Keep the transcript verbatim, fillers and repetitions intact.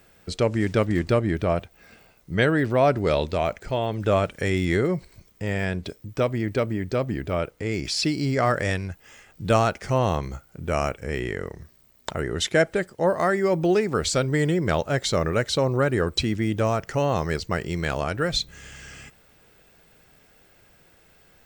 It's w w w dot mary rodwell dot com dot a u and w w w dot a cern dot com dot a u. Are you a skeptic or are you a believer? Send me an email. X-Zone at x zone radio t v dot com is my email address.